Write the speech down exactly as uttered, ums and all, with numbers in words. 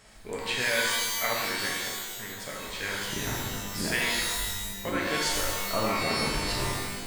Well, chairs, I don't really think we can talk about chairs. Yeah. Sink, all that good stuff. I don't know.